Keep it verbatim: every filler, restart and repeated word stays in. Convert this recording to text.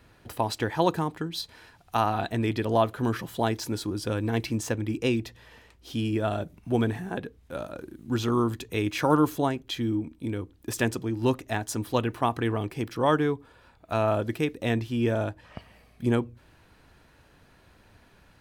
Foster helicopters, uh, and they did a lot of commercial flights, and this was uh, nineteen seventy-eight. He, uh, woman had uh, reserved a charter flight to, you know, ostensibly look at some flooded property around Cape Girardeau, uh, the Cape, and he, uh, you know,